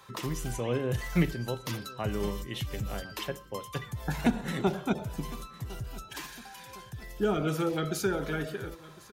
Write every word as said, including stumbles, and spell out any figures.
begrüßen soll mit den Worten: Hallo, ich bin ein Chatbot. Ja, das, da bist du ja gleich...